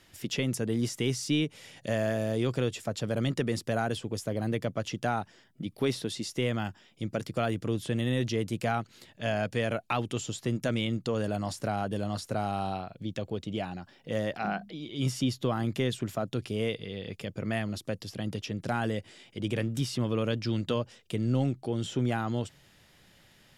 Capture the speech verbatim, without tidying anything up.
efficienza degli stessi, eh, io credo ci faccia veramente ben sperare su questa grande capacità di questo sistema, in particolare di produzione energetica, eh, per autosostentamento della nostra, della nostra vita quotidiana. Eh, mm. eh, insisto anche sul fatto che, eh, che per me è un aspetto estremamente centrale e di grandissimo valore aggiunto, che non consumiamo